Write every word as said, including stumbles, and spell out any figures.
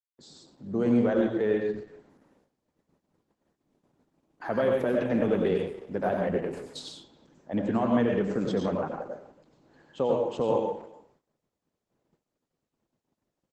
doing well is, have I felt at the end of the day that I made a difference? And if you've not made a difference, you're not done. So, so